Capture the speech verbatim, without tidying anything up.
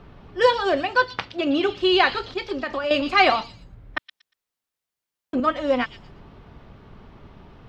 เรื่องอื่นแม่งก็อย่างนี้ทุกทีอ่ะก็คิดถึงแต่ตัวเองไม่ใช่หรอถึงคนอื่นอ่ะ